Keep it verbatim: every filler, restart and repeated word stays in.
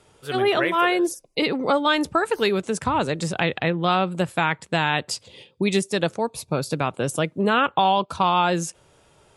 really aligns it aligns perfectly with this cause. I just I, I love the fact that we just did a Forbes post about this. Like, not all cause